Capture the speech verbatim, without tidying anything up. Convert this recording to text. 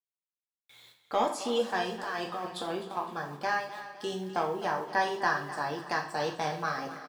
嗰次喺大角咀博文街見到有雞蛋仔格仔餅賣